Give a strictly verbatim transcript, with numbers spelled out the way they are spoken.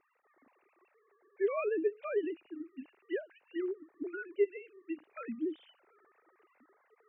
Für alle Beteiligten ist die Aktion unangenehm bis peinlich.